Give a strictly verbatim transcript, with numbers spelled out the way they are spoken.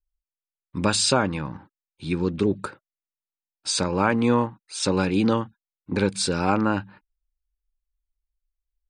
Бассанио, его друг, Саланио, Саларино, Грациано,